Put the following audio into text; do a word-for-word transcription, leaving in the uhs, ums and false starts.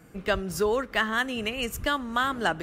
कमज़ोर कहानी ने इसका मामला